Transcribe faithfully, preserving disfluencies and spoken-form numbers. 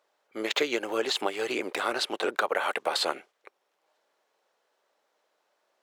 مےٚ چھےٚ ینہٕ وٲلس معیٲری امتحانس متعلق گھبراہٹ باسان۔